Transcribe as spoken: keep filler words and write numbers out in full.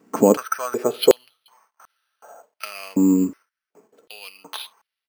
Quarters quasi fast schon. Ähm, und